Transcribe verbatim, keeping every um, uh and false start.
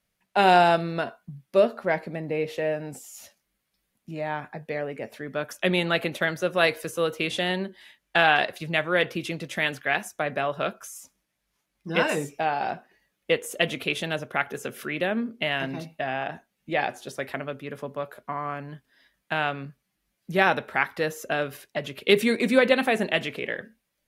Um, book recommendations. Yeah, I barely get through books. I mean, like in terms of like facilitation, uh, if you've never read Teaching to Transgress by Bell Hooks, no. it's, uh, it's education as a practice of freedom. And okay. uh, yeah, it's just like kind of a beautiful book on, um, yeah, the practice of education. If you, if you identify as an educator,